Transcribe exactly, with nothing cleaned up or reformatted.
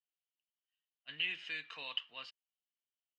A new food court was